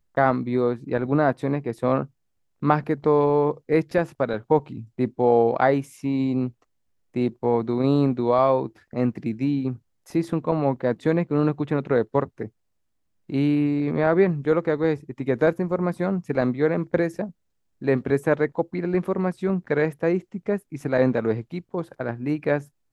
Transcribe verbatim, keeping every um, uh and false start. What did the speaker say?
cambios y algunas acciones que son más que todo hechas para el hockey, tipo icing, tipo do in, do out, en tres D. Sí, son como que acciones que uno no escucha en otro deporte. Y me va bien, yo lo que hago es etiquetar esta información, se la envío a la empresa, la empresa recopila la información, crea estadísticas y se la vende a los equipos, a las ligas